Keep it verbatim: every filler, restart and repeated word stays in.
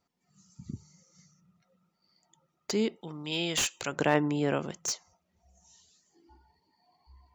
ты умеешь программировать